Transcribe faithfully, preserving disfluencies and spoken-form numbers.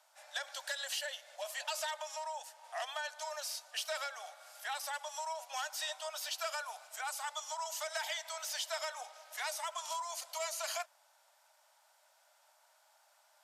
لم تكلف شيء، وفي أصعب الظروف عمال تونس اشتغلوا، في أصعب الظروف مهندسين تونس اشتغلوا، في أصعب الظروف فلاحين تونس اشتغلوا، في أصعب الظروف التوانسة خدموا.